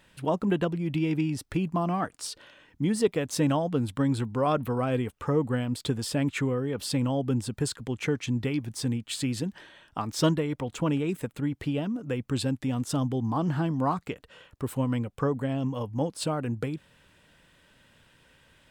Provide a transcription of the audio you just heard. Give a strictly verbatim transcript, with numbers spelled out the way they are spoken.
Welcome to W D A V's Piedmont Arts. Music at Saint Albans brings a broad variety of programs to the sanctuary of Saint Albans Episcopal Church in Davidson each season. On Sunday, April twenty-eighth at three p.m., they present the ensemble Mannheim Rocket, performing a program of Mozart and Beethoven.